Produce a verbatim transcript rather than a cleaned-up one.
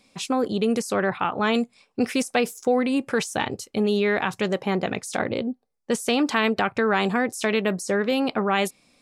National Eating Disorder Hotline increased by forty percent in the year after the pandemic started. The same time, Doctor Reinhart started observing a rise